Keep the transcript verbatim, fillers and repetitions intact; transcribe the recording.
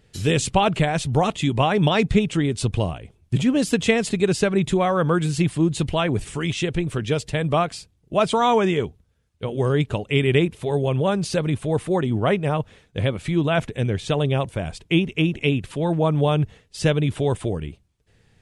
This podcast brought to you by My Patriot Supply. Did you miss the chance to get a seventy-two hour emergency food supply with free shipping for just ten bucks? What's wrong with you? Don't worry. Call eight eight eight, four one one, seven four four zero right now. They have a few left, and they're selling out fast. eight eight eight, four one one, seven four four zero.